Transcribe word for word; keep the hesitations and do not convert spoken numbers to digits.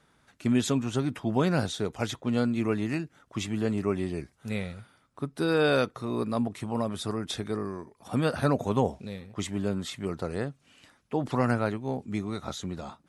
김일성 주석이 두 번이나 했어요. 팔십구 년 일월 일일, 구십일 년 일월 일일. 네. 그때 그 남북 기본합의서를 체결을 하면 해놓고도 네. 구십일 년 십이월 달에 또 불안해가지고 미국에 갔습니다.